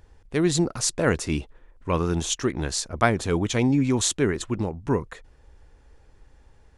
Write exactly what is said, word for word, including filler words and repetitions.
There is an asperity, rather than strictness, about her which I knew your spirit would not brook.